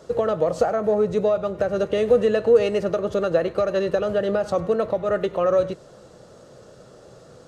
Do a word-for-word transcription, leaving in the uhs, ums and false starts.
कौन वर्षा आरंभ हो सहित केउ जिले को एने सतर्क सूचना जारी कर चलूँ जाना संपूर्ण खबर कौन रही।